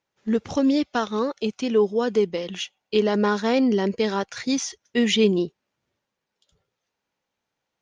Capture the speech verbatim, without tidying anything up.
Le premier parrain était le roi des Belges et la marraine l'impératrice Eugénie.